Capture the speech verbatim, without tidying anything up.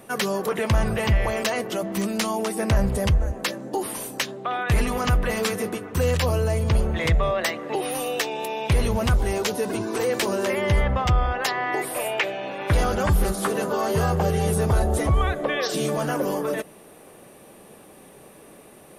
I roll with the man then. When I drop, you know it's an anthem. Oof. Girl, you wanna play with a big play ball like me. Play ball like me. Oof. Girl, you wanna play with a big play ball like me. Play ball like me. Girl, don't flex with the boy, your body is a matter. She wanna roll with it.